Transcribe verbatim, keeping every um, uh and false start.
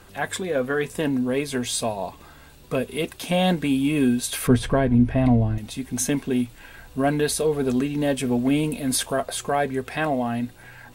actually a very thin razor saw, but it can be used for scribing panel lines. You can simply run this over the leading edge of a wing and scri scribe your panel line